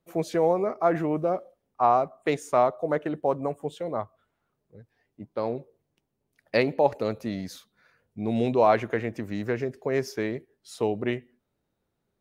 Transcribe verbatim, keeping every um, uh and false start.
funciona, ajuda a pensar como é que ele pode não funcionar. Então, é importante isso. No mundo ágil que a gente vive, a gente conhecer sobre